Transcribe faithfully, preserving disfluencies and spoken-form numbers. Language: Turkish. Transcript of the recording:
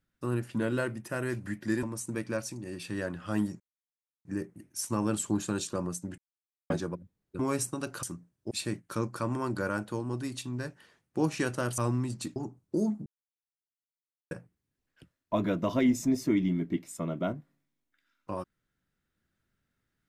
Hani finaller biter ve bütlerin olmasını beklersin ya şey yani hangi ile- sınavların sonuçlarının açıklanmasını büt- acaba. Ama o esnada kalsın. O şey kalıp kalmaman garanti olmadığı için de boş yatar kalmayacak. O, o Aga daha iyisini söyleyeyim mi peki sana ben?